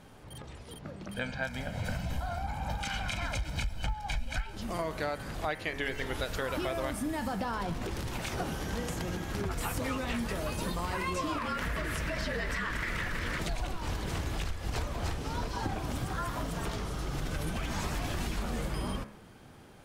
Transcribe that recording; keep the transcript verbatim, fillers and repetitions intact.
Them had me up there. Oh god, I can't do anything with that turret up, by the way. Never die. This includes surrender to my will. Special attack.